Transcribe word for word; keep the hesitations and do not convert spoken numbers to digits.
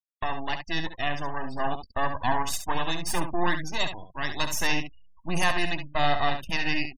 elected as a result of our spoiling. So, for example, right, let's say we have a, uh, a candidate